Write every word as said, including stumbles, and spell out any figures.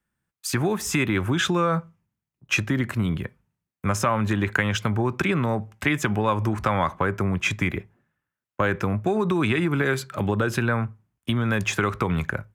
Всего в серии вышло четыре книги. На самом деле их, конечно, было три, но третья была в двух томах, поэтому четыре. По этому поводу я являюсь обладателем именно четырехтомника.